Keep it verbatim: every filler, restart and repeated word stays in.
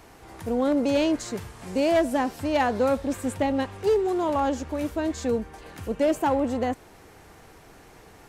para um ambiente desafiador para o sistema imunológico infantil. O Ter Saúde dessa